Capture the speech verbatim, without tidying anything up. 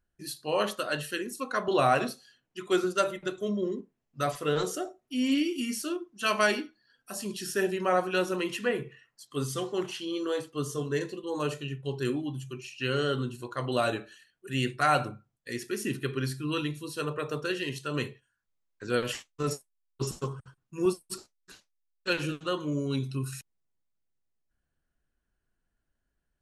exposta a diferentes vocabulários de coisas da vida comum da França, e isso já vai, assim, te servir maravilhosamente bem. Exposição contínua, exposição dentro de uma lógica de conteúdo, de cotidiano, de vocabulário orientado, é específico. É por isso que o Duolingo funciona para tanta gente também. Mas eu acho que a música ajuda muito.